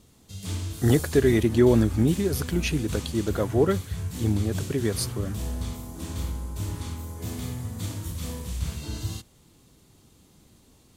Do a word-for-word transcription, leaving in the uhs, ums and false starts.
Некоторые регионы в мире заключили такие договоры, и мы это приветствуем.